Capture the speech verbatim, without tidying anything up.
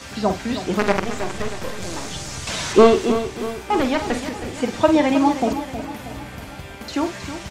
plus en plus et regarder sans cesse l'image. Et, et, et d'ailleurs, parce que c'est le premier élément qu'on